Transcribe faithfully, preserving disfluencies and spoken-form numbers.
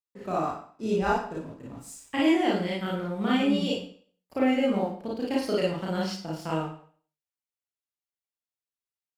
かいいなって思ってます。あれだよね、あの前にこれでもポッドキャストでも話したさ、